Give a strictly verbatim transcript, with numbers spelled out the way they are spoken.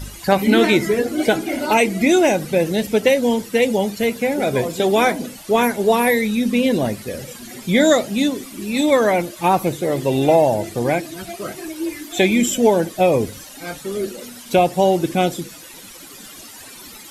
Tough noogies. So, I do have business, but they won't. They won't take care of it. So why, why, why are you being like this? You're you you are an officer of the law, correct? That's correct. So you swore an oath. Absolutely. To uphold the Constitution.